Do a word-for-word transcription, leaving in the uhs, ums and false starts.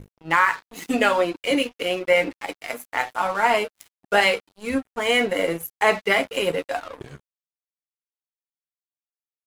not knowing anything, then I guess that's all right. But you planned this a decade ago. Yeah.